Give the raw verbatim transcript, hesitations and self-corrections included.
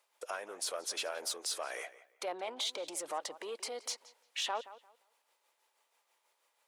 einundzwanzig, eins und zwei. Der Mensch, der diese Worte betet, schaut